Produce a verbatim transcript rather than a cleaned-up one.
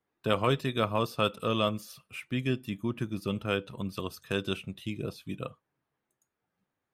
Der heutige Haushalt Irlands spiegelt die gute Gesundheit unseres keltischen Tigers wider.